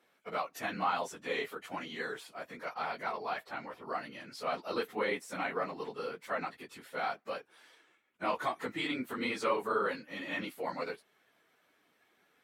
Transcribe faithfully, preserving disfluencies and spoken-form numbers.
about ten miles a day for twenty years. I think I, I got a lifetime worth of running in. So I, I lift weights and I run a little to try not to get too fat. But no, com- competing for me is over in, in any form, whether it's